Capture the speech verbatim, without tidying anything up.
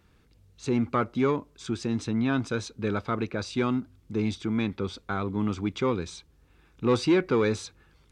Se impartió sus enseñanzas de la fabricación de instrumentos a algunos huicholes. Lo cierto es